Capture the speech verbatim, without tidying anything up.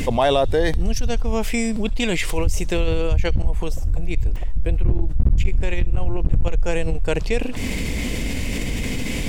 Că mai late? Nu știu dacă va fi utilă și folosită așa cum a fost gândită. Pentru cei care n-au loc de parcare în cartier,